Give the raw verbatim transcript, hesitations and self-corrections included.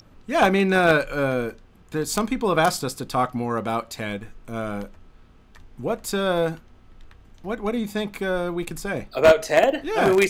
Yeah, I mean, uh, uh, there's, some people have asked us to talk more about Ted. Uh, what, uh, what, what do you think uh, we could say about Ted? Yeah, I mean, we